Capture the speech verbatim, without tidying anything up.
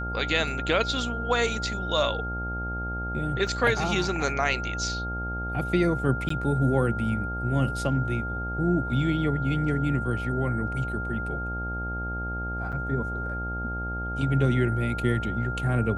again, the Guts is way too low. Yeah. It's crazy I, he's in the nineties. I feel for people who are the one, some of the who you in your you in your universe, you're one of the weaker people. I feel for that. Even though you're the main character, you're kind of the